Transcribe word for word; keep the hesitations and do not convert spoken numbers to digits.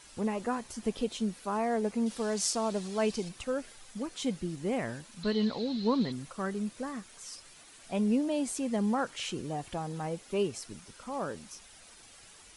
When I got to the kitchen fire looking for a sod of lighted turf, what should be there but an old woman carding flax? And you may see the marks she left on my face with the cards.